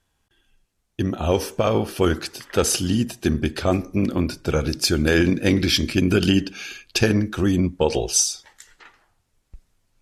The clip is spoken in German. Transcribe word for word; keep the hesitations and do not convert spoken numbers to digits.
Im Aufbau folgt das Lied dem bekannten und traditionellen englischen Kinderlied "Ten Green Bottles".